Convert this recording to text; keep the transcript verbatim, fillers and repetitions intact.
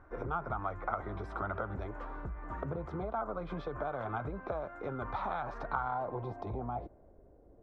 Not that I'm like out here just screwing up everything, but it's made our relationship better. And I think that in the past, I would just dig in my